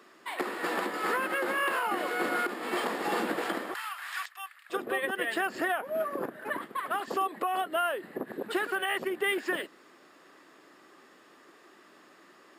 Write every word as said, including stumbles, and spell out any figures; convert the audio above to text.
Just bump in the chest here. That's some part now. Chest and A C D C.